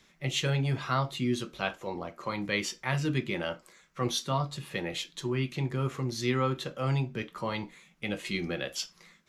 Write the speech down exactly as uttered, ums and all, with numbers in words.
and showing you how to use a platform like Coinbase as a beginner from start to finish to where you can go from zero to owning Bitcoin in a few minutes.